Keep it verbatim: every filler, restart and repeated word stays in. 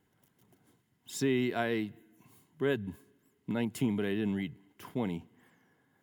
See, I read nineteen, but I didn't read twenty.